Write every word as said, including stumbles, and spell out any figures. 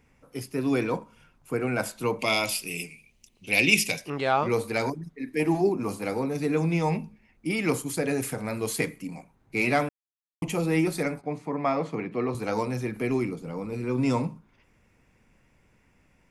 este duelo fueron las tropas eh, realistas, Ya. los dragones del Perú, los dragones de la Unión y los húsares de Fernando séptimo, que eran, muchos de ellos eran conformados, sobre todo los dragones del Perú y los dragones de la Unión,